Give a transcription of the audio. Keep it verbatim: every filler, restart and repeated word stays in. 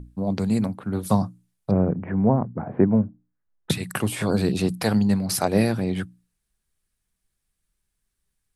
À un moment donné, donc le vingt euh, du mois, bah c'est bon. J'ai clôturé, j'ai j'ai terminé mon salaire et je